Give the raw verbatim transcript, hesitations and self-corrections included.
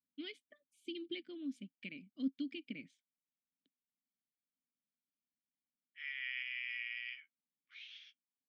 No es tan simple como se cree. ¿O tú qué crees? Eh,